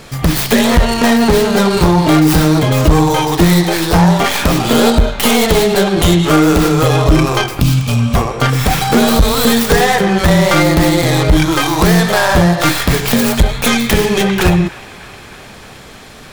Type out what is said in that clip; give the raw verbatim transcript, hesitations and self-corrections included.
Standing in the moments unfolding light, I'm looking in the mirror. Who is that man and who am I?